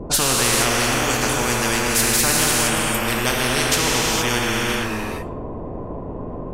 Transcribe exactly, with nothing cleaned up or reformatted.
caso de Aurelio, este joven de veintiséis años, bueno, el daño de hecho ocurrió en